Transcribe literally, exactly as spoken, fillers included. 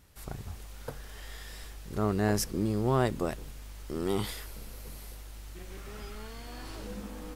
Final. Don't ask me why, but meh.